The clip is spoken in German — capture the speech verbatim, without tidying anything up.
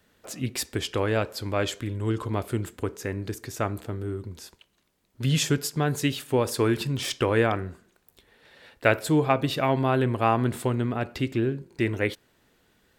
X besteuert, zum Beispiel null Komma fünf Prozent des Gesamtvermögens. Wie schützt man sich vor solchen Steuern? Dazu habe ich auch mal im Rahmen von einem Artikel den Recht